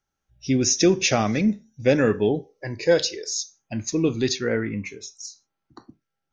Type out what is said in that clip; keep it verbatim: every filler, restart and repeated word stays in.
He was still charming, venerable, and courteous, and full of literary interests.